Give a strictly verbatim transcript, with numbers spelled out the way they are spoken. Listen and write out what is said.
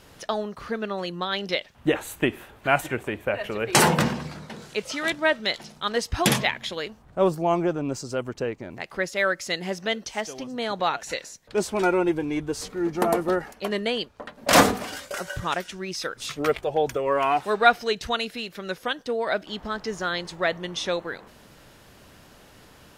its own criminally minded. Yes, thief. Master thief, actually. It's here in Redmond, on this post, actually. That was longer than this has ever taken. That Chris Erickson has been testing mailboxes. This one, I don't even need the screwdriver. In the name of product research. Rip the whole door off. We're roughly twenty feet from the front door of Epoch Design's Redmond showroom.